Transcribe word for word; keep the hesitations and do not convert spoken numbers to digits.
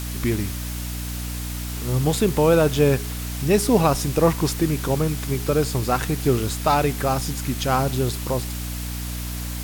Billy. Musím povedať, že nesúhlasím trošku s tými komentmi, ktoré som zachytil, že starý klasický Chargers proste